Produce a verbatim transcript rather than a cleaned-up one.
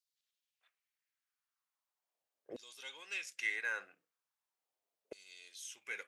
Los dragones que eran eh, súper